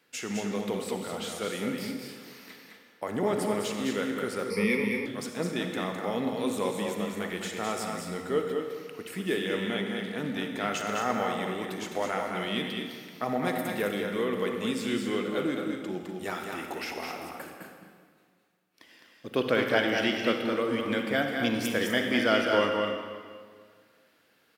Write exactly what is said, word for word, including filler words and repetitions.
Első mondatom szokás szerint a nyolcvanas évek közepén az en dé ká-ban azzal bíznak meg egy stázi ügynököt, hogy figyeljen meg egy en dé ká-s drámaírót és barátnőjét, ám a megfigyelőből vagy nézőből előbb-utóbb játékos válik. A totalitárius diktatúra ügynöke miniszteri megbízásból